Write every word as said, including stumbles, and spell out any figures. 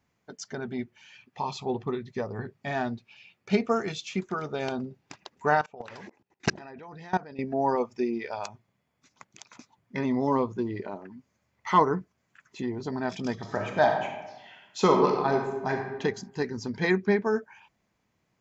it's going to be possible to put it together. And paper is cheaper than Grafoil, and I don't have any more of the uh, any more of the um, powder to use. I'm going to have to make a fresh batch. So I've, I've taken, taken some paper,